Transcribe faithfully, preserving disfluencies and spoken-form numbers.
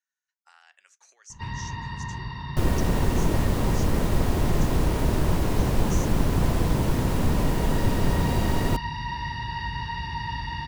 Uh, and of course, as she goes to